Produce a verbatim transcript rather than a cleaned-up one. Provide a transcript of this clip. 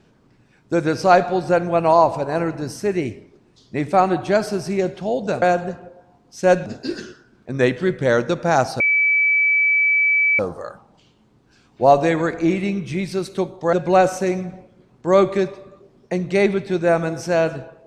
The disciples then went off and entered the city. They found it just as he had told them. Bread, said, and they prepared the Passover. While they were eating, Jesus took bread, the blessing, broke it, and gave it to them and said,